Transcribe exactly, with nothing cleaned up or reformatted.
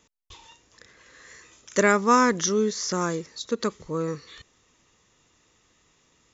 трава джусай что такое